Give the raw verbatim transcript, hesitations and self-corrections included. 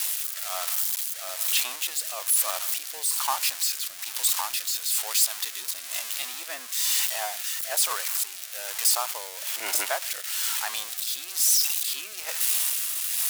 uh, uh, changes of uh, people's consciences, when people's consciences force them to do things. And, and even uh, Esserich, the, the Gestapo mm-hmm. inspector, I mean, he's he